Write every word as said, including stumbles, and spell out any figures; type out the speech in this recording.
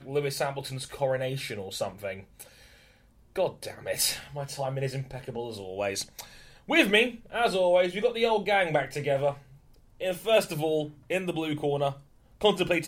Lewis Hamilton's coronation or something. God damn it. My timing is impeccable as always. With me, as always, we've got the old gang back together. And first of all, in the blue corner, contemplating